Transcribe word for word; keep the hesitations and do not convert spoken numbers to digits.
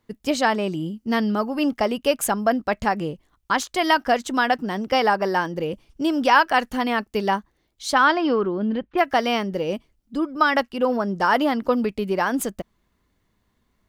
ನೃತ್ಯ ಶಾಲೆಲಿ ನನ್ ಮಗುವಿನ್ ಕಲಿಕೆಗ್ ಸಂಬಂಧಪಟ್ಟ್‌ಹಾಗೆ ಅಷ್ಟೆಲ್ಲ ಖರ್ಚ್ ಮಾಡಕ್ ನನ್ಕೈಲಾಗಲ್ಲ ಅಂದ್ರೆ ನಿಮ್ಗ್‌ಯಾಕ್ ಅರ್ಥನೇ ಆಗ್ತಿಲ್ಲ?! ಶಾಲೆಯೋರು ನೃತ್ಯ ಕಲೆ ಅಂದ್ರೆ ದುಡ್ಡ್ ಮಾಡಕ್ಕಿರೋ ಒಂದ್ ದಾರಿ ಅನ್ಕೊಂಡ್ಬಿಟಿದೀರ ಅನ್ಸತ್ತೆ.